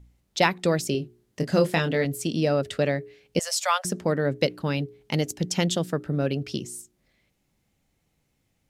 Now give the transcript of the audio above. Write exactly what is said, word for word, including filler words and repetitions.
Jack Dorsey, the co-founder and C E O of Twitter, is a strong supporter of Bitcoin and its potential for promoting peace.